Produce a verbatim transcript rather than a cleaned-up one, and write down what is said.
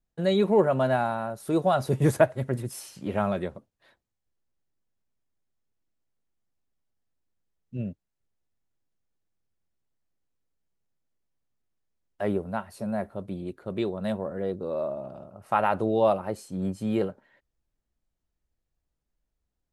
内衣裤什么的随换随就在里边就洗上了就。嗯，哎呦，那现在可比可比我那会儿这个发达多了，还洗衣机了。